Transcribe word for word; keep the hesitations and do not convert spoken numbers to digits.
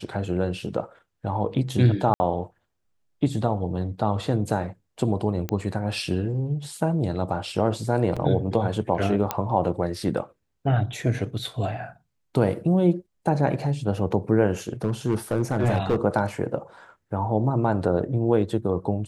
开始认识的，然后一直到、嗯、一直到我们到现在这么多年过去，大概十三年了吧，十二十三年了，我们都还是保持一个很好的关系的。那确实不错呀。对，因为大家一开始的时候都不认识，都是分散在各个大学的，然后慢慢的因为这个工